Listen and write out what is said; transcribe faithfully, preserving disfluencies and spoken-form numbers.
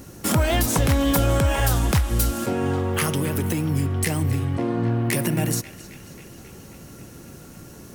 Prancing around. I'll do everything you tell me. Got the medicine.